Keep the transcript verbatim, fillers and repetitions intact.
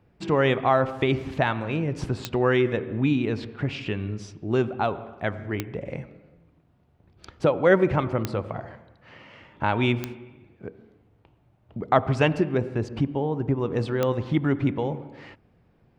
Story of our faith family. It's the story that we as Christians live out every day. So where have we come from so far? Uh, we've are presented with this people, the people of Israel, the Hebrew people,